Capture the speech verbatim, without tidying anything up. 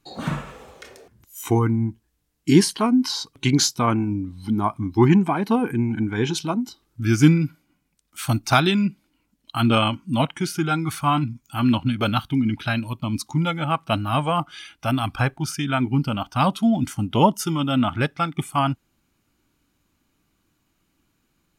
Von Estland ging es dann na, wohin weiter? In, in welches Land? Wir sind von Tallinn an der Nordküste lang gefahren, haben noch eine Übernachtung in einem kleinen Ort namens Kunda gehabt, dann Narva, dann am Peipussee lang runter nach Tartu und von dort sind wir dann nach Lettland gefahren.